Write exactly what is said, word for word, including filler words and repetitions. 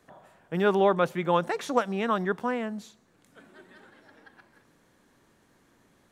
And you know the Lord must be going, thanks for letting me in on your plans.